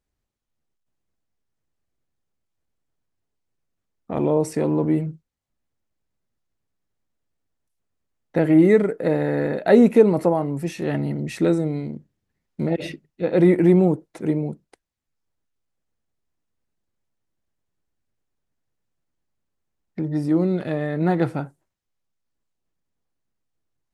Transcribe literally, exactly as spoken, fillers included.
خلاص يلا بينا. تغيير آه اي كلمة طبعا، مفيش يعني مش لازم. ماشي، ري ريموت ريموت. تلفزيون، آه نجفة.